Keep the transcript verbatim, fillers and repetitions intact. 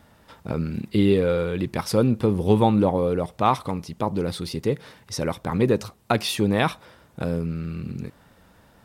Euh, et euh, les personnes peuvent revendre leur, leur part quand ils partent de la société, et ça leur permet d'être actionnaires. Euh,